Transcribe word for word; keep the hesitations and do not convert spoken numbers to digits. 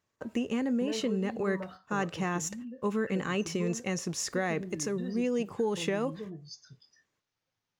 the Animation Network podcast over in iTunes and subscribe. It's a really cool show.